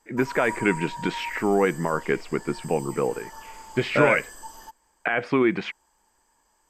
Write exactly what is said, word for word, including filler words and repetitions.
this guy could have just destroyed markets with this vulnerability. Destroyed. Uh, absolutely destroyed.